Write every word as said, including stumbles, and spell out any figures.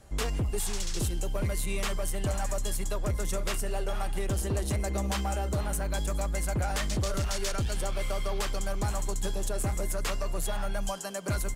De cien, me siento cual Messi en el Barcelona. Patecito puesto yo veces la lona. Quiero ser leyenda como Maradona. Se agachó cabeza, cae en mi corona. Y ahora que él sabe todo vuelto mi hermano. Que ustedes ya saben, todo gozano. Le muerden el brazo.